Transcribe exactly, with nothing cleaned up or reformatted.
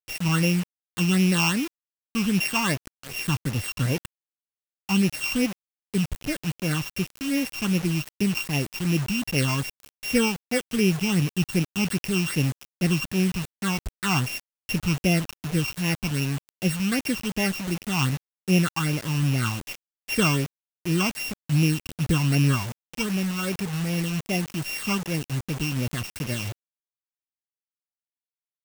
Morning, a young man who himself suffered a stroke. And it's quite important for us to hear some of these insights and the details, so hopefully again it's an education that is going to help us to prevent this happening as much as we possibly can in our own lives. So, let's meet Bill Monroe. Bill Monroe, good morning. Thank you so greatly for being with us today.